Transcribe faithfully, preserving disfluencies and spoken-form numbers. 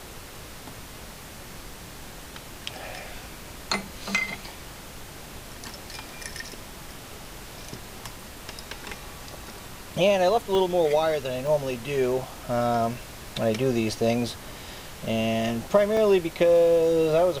And I left a little more wire than I normally do um, when I do these things, and primarily because I was